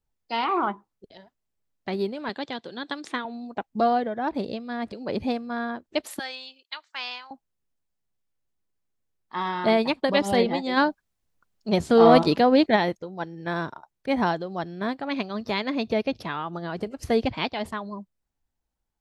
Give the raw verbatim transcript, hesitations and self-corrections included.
cá thôi. Dạ. Tại vì nếu mà có cho tụi nó tắm xong tập bơi rồi đó thì em uh, chuẩn bị thêm uh, Pepsi, áo phao. À, Ê, nhắc tới Pepsi mới nhớ ngày xưa ờ. chị có biết là tụi mình uh, cái thời tụi mình uh, có mấy thằng con trai nó hay chơi cái trò mà ngồi trên Pepsi cái thả trôi sông không?